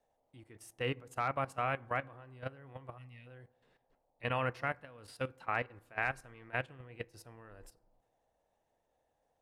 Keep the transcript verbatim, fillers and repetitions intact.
You could stay side by side, right behind the other, one behind the other. And on a track that was so tight and fast, I mean, imagine when we get to somewhere that's